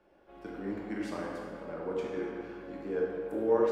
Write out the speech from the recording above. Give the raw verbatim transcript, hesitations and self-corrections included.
the Green Computer Science, no matter what you do, you get four